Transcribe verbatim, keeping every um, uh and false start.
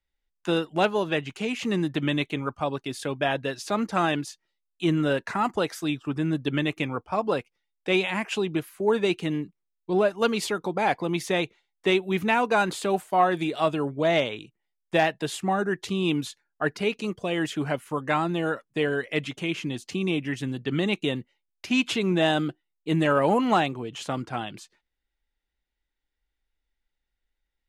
the level of education in the Dominican Republic is so bad that sometimes in the complex leagues within the Dominican Republic, they actually, before they can, well, let, let me circle back. Let me say they we've now gone so far the other way that the smarter teams are taking players who have forgone their, their education as teenagers in the Dominican, teaching them in their own language sometimes.